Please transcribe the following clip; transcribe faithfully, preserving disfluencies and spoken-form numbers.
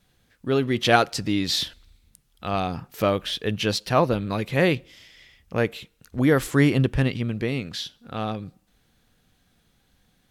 really reach out to these uh, folks and just tell them, like, hey, like, we are free, independent human beings. Um,